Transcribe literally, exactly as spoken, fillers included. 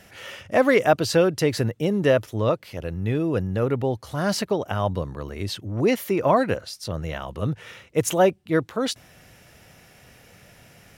Every episode takes an in-depth look at a new and notable classical album release with the artists on the album. It's like your personal...